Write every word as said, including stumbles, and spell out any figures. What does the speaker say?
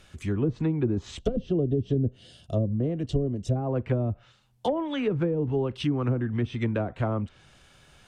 If you're listening to this special edition of Mandatory Metallica, only available at Q one hundred Michigan dot com.